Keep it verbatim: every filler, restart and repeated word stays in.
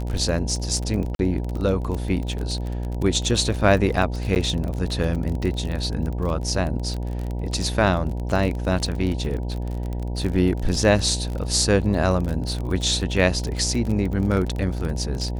presents distinctly local features which justify the application of the term indigenous in the broad sense. It is found, like that of Egypt, to be possessed of certain elements which suggest exceedingly remote influences